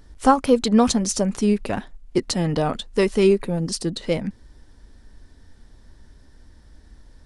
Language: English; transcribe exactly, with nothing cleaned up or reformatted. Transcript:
Thalcave did not understand Theuka, it turned out, though Theuka understood him.